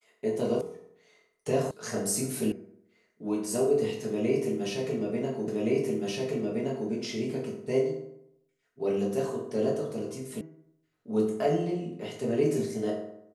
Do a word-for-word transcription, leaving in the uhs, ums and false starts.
انت دلوقتي تاخد خمسين في المية وتزود احتمالية المشاكل ما بينك واحتمالية المشاكل ما بينك وبين شريكك التاني، ولا تاخد تلاتة وتلاتين في المية وتقلل احتمالية الخناق؟